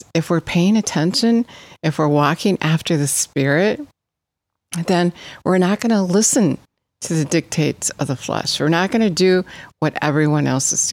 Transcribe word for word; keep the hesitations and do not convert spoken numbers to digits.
if we're paying attention, if we're walking after the Spirit, then we're not going to listen to the dictates of the flesh. We're not going to do what everyone else is